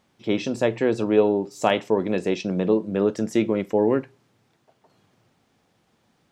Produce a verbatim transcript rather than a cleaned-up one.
education sector as a real site for organization and militancy going forward?